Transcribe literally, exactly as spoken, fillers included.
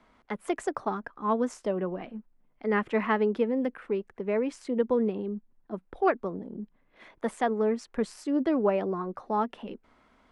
At six o'clock, all was stowed away, and after having given the creek the very suitable name of Port Balloon, the settlers pursued their way along Claw Cape.